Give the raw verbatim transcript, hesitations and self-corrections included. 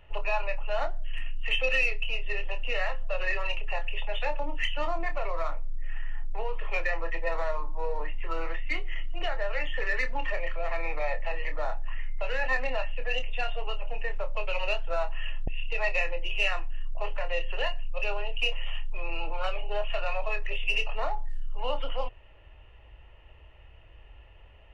Dogar mesela seçtori ki zirveti است برای اونی که ترکیش نشد اون فشار رو میبرورن بود خودم بود دیگه و با استیل روسی این داره شوروی بود همین همین و تجربه برای همین است برای که چند سال بعد اون تست اپل برآمد و سیستم گرم دیگه هم کار کرده شده برای اونی که همین داره صدمه‌های پیشگیری کنه وظیفه